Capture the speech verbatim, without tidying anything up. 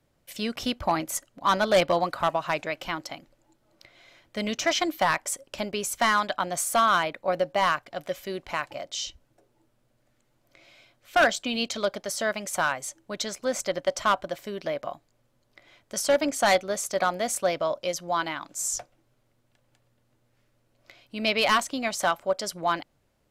Few key points on the label when carbohydrate counting. The nutrition facts can be found on the side or the back of the food package. First, you need to look at the serving size, which is listed at the top of the food label. The serving size listed on this label is one ounce. You may be asking yourself, what does one